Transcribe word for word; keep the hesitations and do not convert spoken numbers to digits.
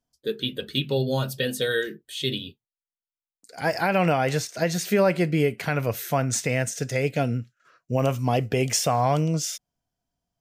The pe- the people want Spencer shitty. I, I don't know. I just I just feel like it'd be a kind of a fun stance to take on one of my big songs.